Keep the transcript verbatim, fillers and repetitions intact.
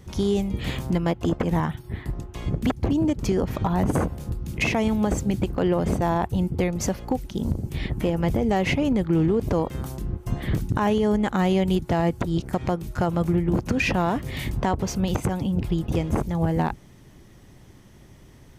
skin na matitira. Between the two of us, siya yung mas meticulosa in terms of cooking. Kaya madalas siya yung nagluluto. Ayaw na ayaw ni Daddy kapag ka magluluto siya tapos may isang ingredients na wala.